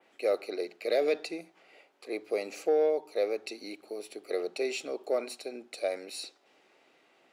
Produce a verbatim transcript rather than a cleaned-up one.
calculate gravity. three point four, gravity equals to gravitational constant times